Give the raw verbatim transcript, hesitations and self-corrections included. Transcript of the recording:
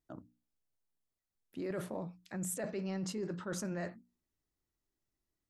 Beautiful. And stepping into the person that